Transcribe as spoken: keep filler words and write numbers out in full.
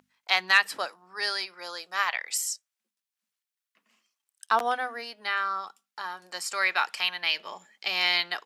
And that's what really, really matters. I want to read now um, the story about Cain and Abel. And